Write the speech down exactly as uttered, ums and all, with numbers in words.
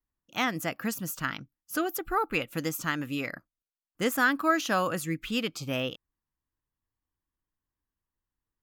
ends at Christmas time, so it's appropriate for this time of year. This encore show is repeated today